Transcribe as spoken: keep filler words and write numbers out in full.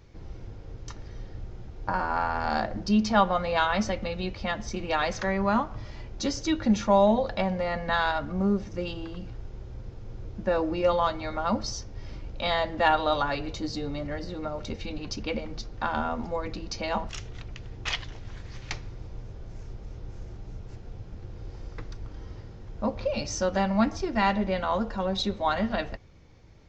uh, detailed on the eyes, like maybe you can't see the eyes very well, just do control and then uh, move the the wheel on your mouse, and that'll allow you to zoom in or zoom out if you need to get into uh, more detail. Okay, so then once you've added in all the colors you've wanted, I've